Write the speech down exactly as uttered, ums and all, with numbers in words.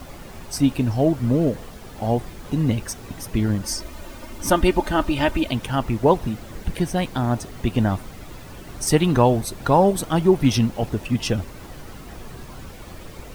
so you can hold more of the next experience. Some people can't be happy and can't be wealthy because they aren't big enough. Setting goals. Goals are your vision of the future.